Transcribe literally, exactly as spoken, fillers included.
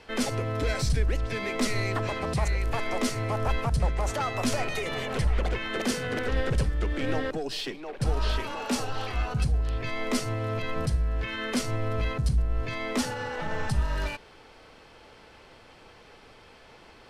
I'm the best in the game. Stop affected. There'll be no bullshit, no bullshit.